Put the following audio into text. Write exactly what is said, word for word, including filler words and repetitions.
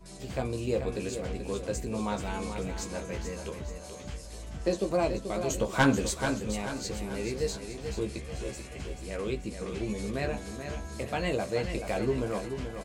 η χαμηλή αποτελεσματικότητα στην ομάδα άνω των εξήντα πέντε ετών. Χθες το βράδυ πάντως στο Handelsblatt, μια από τις εφημερίδες που επικρατεί τη διαρροή την προηγούμενη μέρα, επανέλαβε επικαλούμενο